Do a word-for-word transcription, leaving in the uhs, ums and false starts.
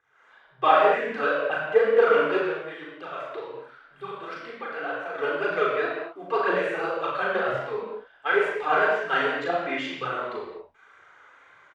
बाहेरील थर अत्यंत रंगद्रव्ययुक्त असतो, जो दृष्टीपटलाचा रंगद्रव्य उपकलेसह अखंड असतो आणि स्फारक स्नायूंच्या पेशी बनवतो.